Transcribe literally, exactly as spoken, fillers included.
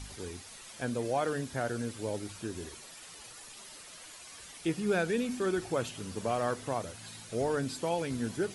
and the watering pattern is well distributed. If you have any further questions about our products or installing your drip